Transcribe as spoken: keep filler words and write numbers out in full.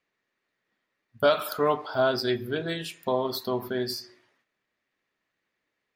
Bugthorpe has a village post office.